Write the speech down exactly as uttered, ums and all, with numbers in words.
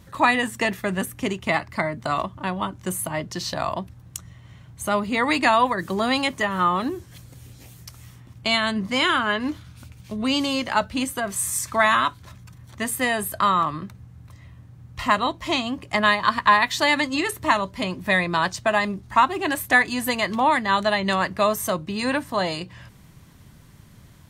Quite as good for this kitty cat card though. I want this side to show. So here we go, we're gluing it down. And then we need a piece of scrap. This is um, Petal Pink, and I, I actually haven't used Petal Pink very much, but I'm probably gonna start using it more now that I know it goes so beautifully